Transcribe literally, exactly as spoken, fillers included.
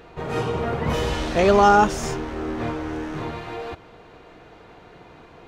Alos.